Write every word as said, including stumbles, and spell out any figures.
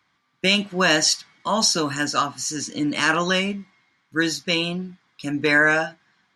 Bankwest also has offices in Adelaide, Brisbane, Canberra,